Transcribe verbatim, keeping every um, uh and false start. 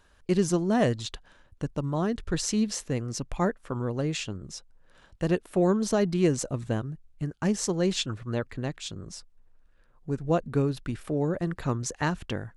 It is alleged that the mind perceives things apart from relations, that it forms ideas of them in isolation from their connections, with what goes before and comes after.